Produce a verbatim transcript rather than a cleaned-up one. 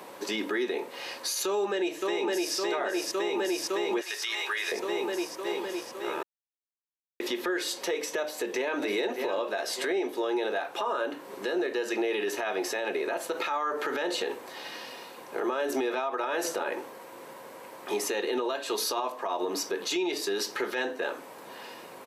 Deep breathing. So many things. So many so start, many so many things with the deep breathing. So many so many things. If you first take steps to dam the inflow of that stream flowing into that pond, then they're designated as having sanity. That's the power of prevention. It reminds me of Albert Einstein. He said, intellectuals solve problems, but geniuses prevent them.